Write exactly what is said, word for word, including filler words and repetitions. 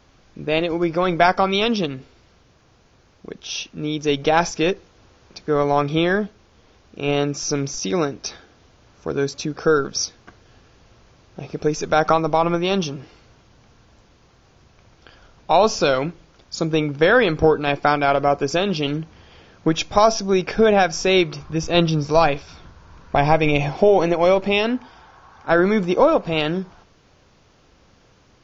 then it will be going back on the engine, which needs a gasket to go along here and some sealant for those two curves. I can place it back on the bottom of the engine. Also, something very important I found out about this engine, which possibly could have saved this engine's life by having a hole in the oil pan. I removed the oil pan